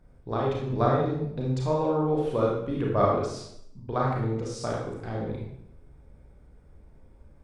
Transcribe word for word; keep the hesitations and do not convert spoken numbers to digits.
Lighting, lighting, intolerable flood beat about us, blackening the sight with agony.